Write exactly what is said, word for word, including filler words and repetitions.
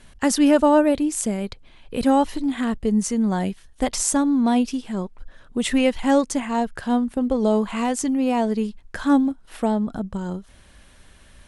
As we have already said, it often happens in life that some mighty help which we have held to have come from below has in reality come from above.